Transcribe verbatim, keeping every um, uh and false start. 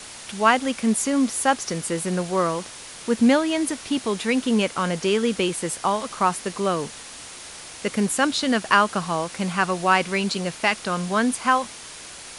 widely consumed substances in the world, with millions of people drinking it on a daily basis all across the globe. The consumption of alcohol can have a wide-ranging effect on one's health.